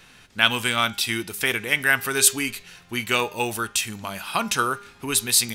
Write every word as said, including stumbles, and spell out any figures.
Now moving on to the Fated Engram for this week, we go over to my Hunter, who is missing